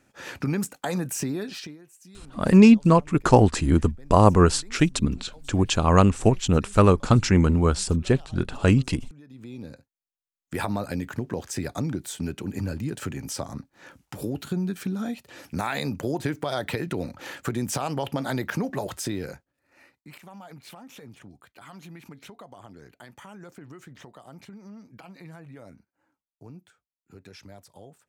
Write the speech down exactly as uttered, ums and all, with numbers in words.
I need not recall to you the barbarous treatment to which our unfortunate fellow countrymen were subjected at Haiti. Wir haben mal eine Knoblauchzehe angezündet und inhaliert für den Zahn. Brotrinde vielleicht? Nein, Brot hilft bei Erkältung. Für den Zahn braucht man eine Knoblauchzehe. Ich war mal im Zwangsentzug. Da haben sie mich mit Zucker behandelt. Ein paar Löffel Würfelzucker anzünden, dann inhalieren. Und? Hört der Schmerz auf?